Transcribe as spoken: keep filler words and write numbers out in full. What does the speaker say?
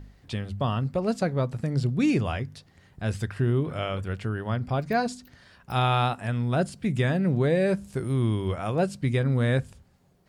James Bond, but let's talk about the things we liked as the crew of the Retro Rewind podcast. Uh, and let's begin with, ooh, uh, let's begin with